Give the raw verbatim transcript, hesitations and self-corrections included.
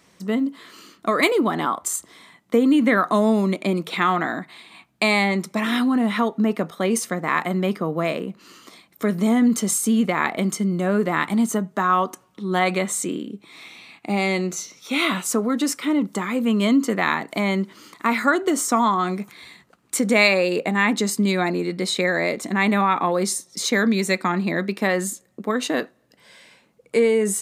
husband or anyone else. They need their own encounter. And, but I want to help make a place for that and make a way for them to see that and to know that. And it's about legacy. And yeah, so we're just kind of diving into that. And I heard this song today and I just knew I needed to share it. And I know I always share music on here because worship is